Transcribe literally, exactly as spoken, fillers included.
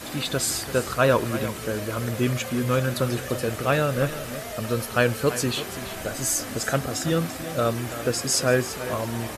nicht, dass der Dreier unbedingt fällt. Wir haben in dem Spiel neunundzwanzig Prozent Dreier, ne? Haben sonst dreiundvierzig. Das ist, das kann passieren. Ähm, das ist halt, ähm,